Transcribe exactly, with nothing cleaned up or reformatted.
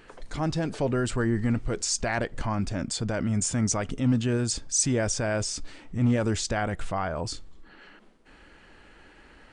Content folder is where you're going to put static content. So that means things like images, C S S, any other static files.